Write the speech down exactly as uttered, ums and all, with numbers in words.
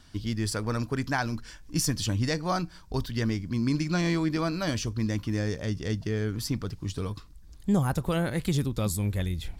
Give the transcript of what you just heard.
időszakban, amikor itt nálunk iszonyatosan hideg van, ott ugye még mindig nagyon jó idő van, nagyon sok mindenkinél egy, egy szimpatikus dolog. No, hát akkor egy kicsit utazzunk el így